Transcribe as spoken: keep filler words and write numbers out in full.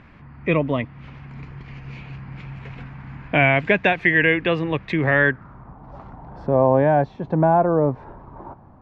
it'll blink. Uh, I've got that figured out. Doesn't look too hard. So yeah, it's just a matter of